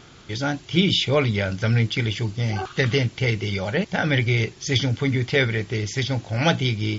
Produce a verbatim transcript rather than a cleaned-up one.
이산 디 쇼리안 잠는 찔리 쇼게 때된 태대 요래 아메리게 세션 분규 태브레데 세션 공마디기